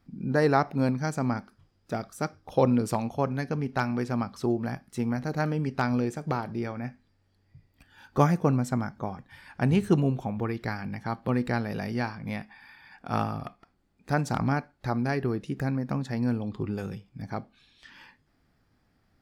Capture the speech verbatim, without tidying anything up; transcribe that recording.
ได้รับเงินค่าสมัครจากสักคนหรือสองคนนั่นก็มีตังค์ไปสมัครซูมแล้วจริงไหมถ้าท่านไม่มีตังค์เลยสักบาทเดียวนะก็ให้คนมาสมัครก่อนอันนี้คือมุมของบริการนะครับบริการหลายๆอย่างเนี่ยท่านสามารถทำได้โดยที่ท่านไม่ต้องใช้เงินลงทุนเลยนะครับ